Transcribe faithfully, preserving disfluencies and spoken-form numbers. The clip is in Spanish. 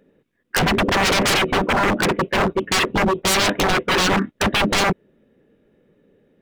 a su primera aparición como artista musical invitada en el programa Atención.